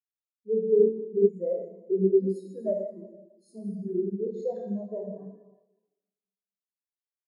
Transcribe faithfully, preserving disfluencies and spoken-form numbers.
Le dos, les ailes et le dessus de la queue sont bleus légèrement verdâtres.